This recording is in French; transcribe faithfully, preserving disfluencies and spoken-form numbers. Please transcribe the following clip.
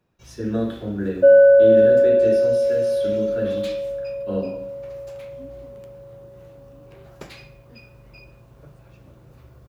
Ses mains tremblaient, et il répétait sans cesse ce mot tragique. Or,